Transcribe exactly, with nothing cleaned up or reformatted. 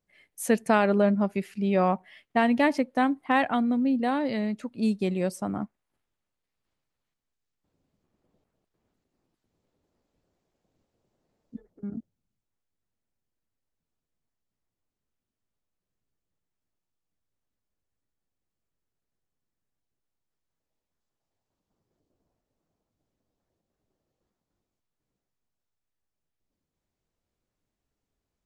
Sırt ağrıların hafifliyor. Yani gerçekten her anlamıyla e, çok iyi geliyor sana. Hı.